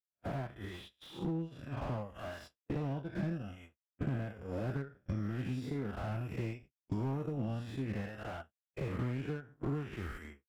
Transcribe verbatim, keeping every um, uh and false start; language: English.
Package schools and hearts. They all depend on you. No matter weather, emergency, or time of day, you are the ones who get it done. At Ranger, we're here for you.